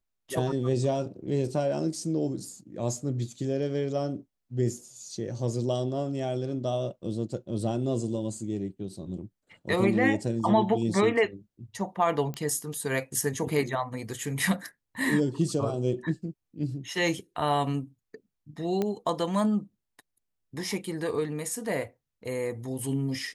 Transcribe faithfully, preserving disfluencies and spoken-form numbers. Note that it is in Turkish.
Yani veje- vejetaryenlik içinde o aslında bitkilere verilen bes şey hazırlanan yerlerin daha öze- özenli hazırlaması gerekiyor sanırım. O konuda Öyle yeterince ama bir bu bilinç böyle eğitimi. çok pardon kestim sürekli seni çok heyecanlıydı çünkü. Yok, hiç önemli değil. Şey am, bu adamın bu şekilde ölmesi de e, bozulmuş